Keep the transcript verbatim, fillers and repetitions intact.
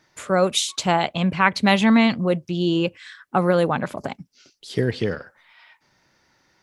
approach to impact measurement would be a really wonderful thing. Hear, hear.